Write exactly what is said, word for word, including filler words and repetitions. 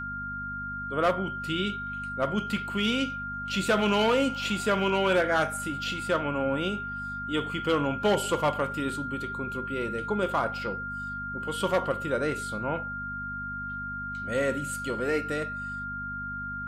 Dove la butti? La butti qui. Ci siamo noi, ci siamo noi ragazzi, ci siamo noi. Io qui però non posso far partire subito il contropiede. Come faccio? Lo posso far partire adesso, no? Eh, rischio, vedete?